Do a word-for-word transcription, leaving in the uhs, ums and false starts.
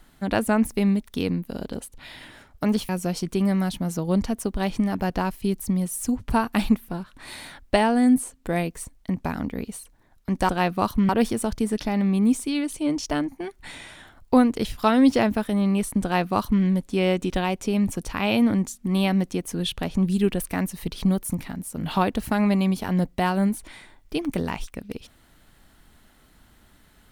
oder sonst wem mitgeben würdest. Und ich war solche Dinge manchmal so runterzubrechen, aber da fiel es mir super einfach. Balance, Breaks and Boundaries. Und da drei Wochen, dadurch ist auch diese kleine Miniseries hier entstanden. Und ich freue mich einfach in den nächsten drei Wochen mit dir die drei Themen zu teilen und näher mit dir zu besprechen, wie du das Ganze für dich nutzen kannst. Und heute fangen wir nämlich an mit Balance, dem Gleichgewicht.